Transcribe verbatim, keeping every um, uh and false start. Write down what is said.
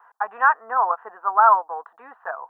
I do not know if it is allowable to do so.